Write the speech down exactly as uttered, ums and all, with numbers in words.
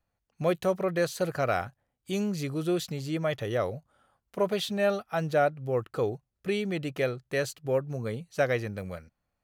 मध्य प्रदेश सोरखारा इं जिगुजौ स्निजि माइथायाव प्रफेशनेल आनजाद बर्डखौ प्रि मेडिकेल टेस्ट बर्ड मुङै जागायजेनदोंमोन।